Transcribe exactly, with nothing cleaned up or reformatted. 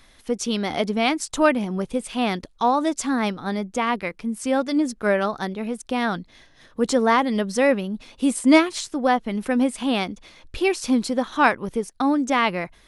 Fatima advanced toward him with his hand all the time on a dagger concealed in his girdle under his gown, which Aladdin observing, he snatched the weapon from his hand, pierced him to the heart with his own dagger,